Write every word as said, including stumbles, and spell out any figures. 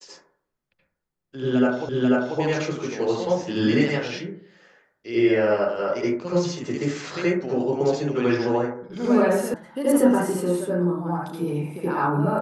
la, la première chose que tu ressens, c'est l'énergie. Et, euh, et comme si tu étais frais pour recommencer une nouvelle journée. Voilà, c'est ça.